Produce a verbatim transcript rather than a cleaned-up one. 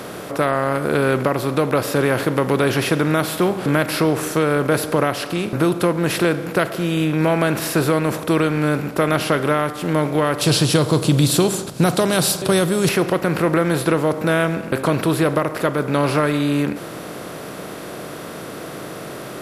Ta bardzo dobra seria, chyba bodajże siedemnastu meczów bez porażki. Był to, myślę, taki moment sezonu, w którym ta nasza gra mogła cieszyć oko kibiców. Natomiast pojawiły się potem problemy zdrowotne, kontuzja Bartka Bednoża i